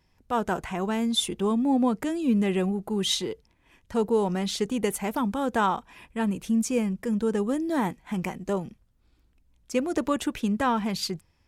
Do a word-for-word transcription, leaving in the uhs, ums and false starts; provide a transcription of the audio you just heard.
报道台湾许多默默耕耘的人物故事。透过我们实地的采访报道，让你听见更多的温暖和感动。节目的播出频道和时